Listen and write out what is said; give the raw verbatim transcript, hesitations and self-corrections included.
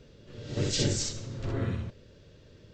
which is free.